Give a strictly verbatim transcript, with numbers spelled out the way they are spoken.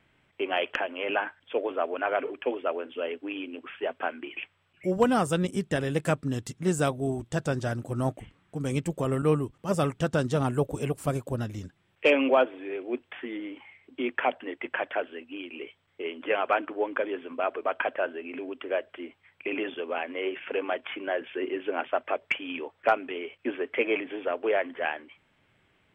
ingayikhangela sokuzabonakala ukuthi okuzakwenziwa yikuyini kusiya phambili. Ubona zani idale lecabinet liza kuthatha njani khonokho kumbe ngithi ugwalo lolu bazaluthatha njengalokhu elokufake khona lina? Engikwazi ukuthi icabinet ikhathazekile njengabantu bonke beZimbabwe bakhathazekile ukuthi kati lelizwe bane ifremachina ezingasapaphiyo kambe izethekeli zizabuya njani.